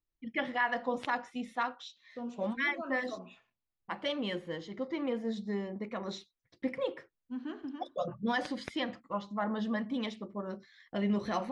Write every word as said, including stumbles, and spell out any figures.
ir carregada com sacos e sacos, somos com mantas. Ah, tem mesas, aquilo tem mesas de, daquelas de piquenique. Uhum, uhum. Não é suficiente, gosto de levar umas mantinhas para pôr ali no relvado,